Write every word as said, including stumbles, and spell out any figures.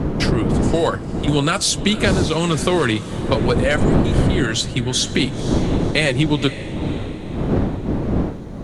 Truth. Four, he will not speak on his own authority, but whatever he hears, he will speak, and he will de-